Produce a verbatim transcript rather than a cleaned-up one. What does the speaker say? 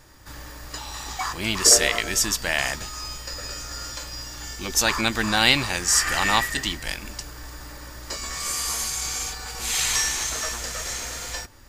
We need to say, this is bad. Looks like number nine has gone off the deep end.